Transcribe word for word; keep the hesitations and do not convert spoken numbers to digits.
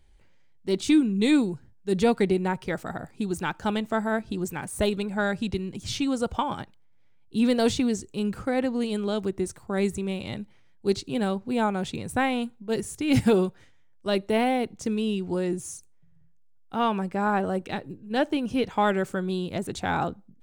that you knew the Joker did not care for her. He was not coming for her. He was not saving her. He didn't, she was a pawn, even though she was incredibly in love with this crazy man, which, you know, we all know she insane, but still, like, that to me was, oh my God, like I, nothing hit harder for me as a child